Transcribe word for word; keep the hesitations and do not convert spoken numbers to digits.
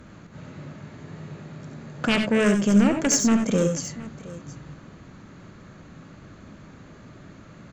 Какое кино посмотреть?